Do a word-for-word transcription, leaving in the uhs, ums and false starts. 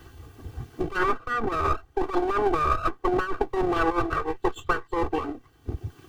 Glaucoma is a member of the multiple myeloma with dysplasia.